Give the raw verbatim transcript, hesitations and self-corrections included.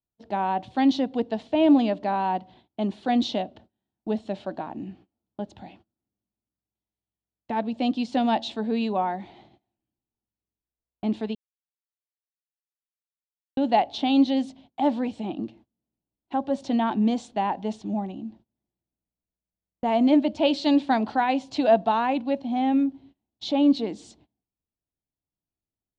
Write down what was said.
with God, friendship with the family of God, and friendship with the forgotten. Let's pray. God, we thank you so much for who you are and for the that changes everything. Help us to not miss that this morning. That an invitation from Christ to abide with him changes